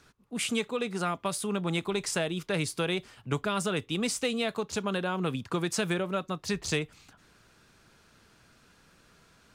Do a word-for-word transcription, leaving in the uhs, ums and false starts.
už několik zápasů nebo několik sérií v té historii dokázali týmy stejně jako třeba nedávno Vítkovice vyrovnat na tři tři.